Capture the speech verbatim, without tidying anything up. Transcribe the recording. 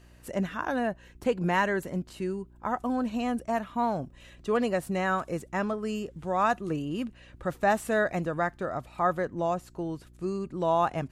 and how to take matters into our own hands at home. Joining us now is Emily Broadleib, professor and director of Harvard Law School's Food Law and